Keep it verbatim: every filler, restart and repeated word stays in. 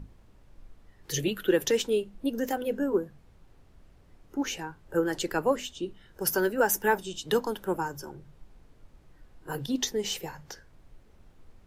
Drzwi, które wcześniej nigdy tam nie były. Pusia, pełna ciekawości, postanowiła sprawdzić, dokąd prowadzą. Magiczny świat.